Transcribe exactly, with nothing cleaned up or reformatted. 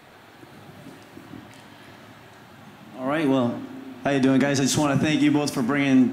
All right, well, how you doing, guys? I just want to thank you both for bringing